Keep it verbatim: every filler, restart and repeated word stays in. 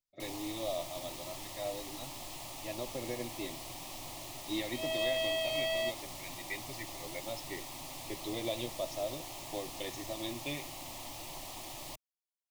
aprendido a, a valorarme cada vez más y a no perder el tiempo. Y ahorita te voy a contar de todos los emprendimientos y problemas que, que tuve el año pasado por precisamente